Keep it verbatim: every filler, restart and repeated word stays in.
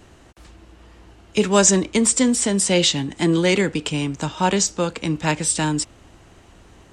It was an instant sensation and later became the hottest book in Pakistan's